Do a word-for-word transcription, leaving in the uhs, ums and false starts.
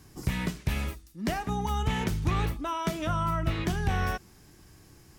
Never wanna put my heart on the line.